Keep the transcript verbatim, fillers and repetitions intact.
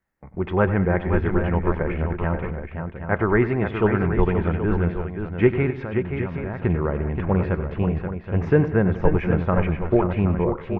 which led him back to his original profession of accounting. After raising his children and building his own business, J K decided to jump back into writing in twenty seventeen, and since then has published an astonishing fourteen books,